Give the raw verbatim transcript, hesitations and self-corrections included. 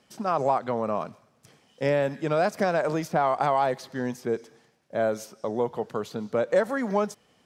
It's not a lot going on. And, you know, that's kind of at least how, how I experienced it as a local person. But every once